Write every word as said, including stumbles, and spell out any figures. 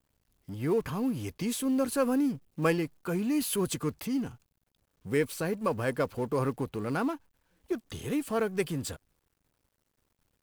यो ठाउँ यति सुन्दर छ भनी मैले कहिल्यै सोचेको थिइनँ। वेबसाइटमा भएका फोटोहरूको तुलनामा यो धेरै फरक देखिन्छ।